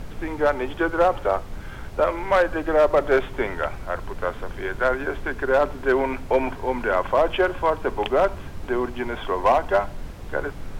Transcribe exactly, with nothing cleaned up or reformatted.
Stinga nici de dreapta, dar mai degrabă de stânga ar putea să fie. Dar este creat de un om, om de afaceri foarte bogat, de origine slovacă, care